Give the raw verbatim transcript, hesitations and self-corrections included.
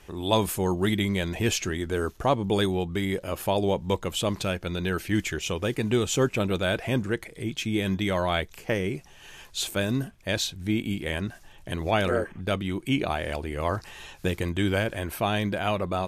love for reading and history, there probably will be a follow-up book of some type in the near future. So they can do a search under that, Hendrik, H E N D R I K, Sven, S V E N, and Weiler, W E I L E R. They can do that and find out about